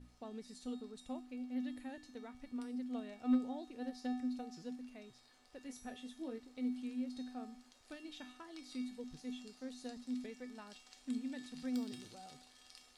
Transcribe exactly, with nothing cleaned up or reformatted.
While Missus Tulliver was talking, it had occurred to the rapid-minded lawyer, among all the other circumstances of the case, that this purchase would, in a few years to come, furnish a highly suitable position for a certain favourite lad whom he meant to bring on in the world.